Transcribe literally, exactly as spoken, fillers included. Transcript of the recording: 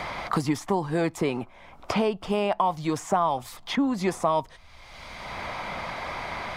because you're still hurting. Take care of yourself. Choose yourself.